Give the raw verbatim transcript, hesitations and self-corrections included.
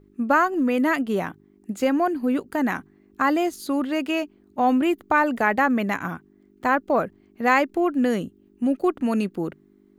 ᱵᱟᱝ ᱢᱮᱱᱟᱜ ᱜᱮᱭᱟ ᱡᱮᱢᱚᱱ ᱦᱩᱭᱩᱜ ᱠᱟᱱᱟ ᱟᱞᱮ ᱥᱩᱨ ᱨᱮᱜᱮ ᱚᱢᱨᱤᱛ ᱯᱟᱞ ᱜᱟᱰᱟ ᱢᱮᱱᱟᱜᱼᱟ ᱛᱟᱨᱯᱚᱨ ᱨᱟᱭᱯᱩᱨ ᱱᱟᱹᱭ ᱢᱩᱠᱩᱴᱢᱚᱱᱤᱯᱩᱨ᱾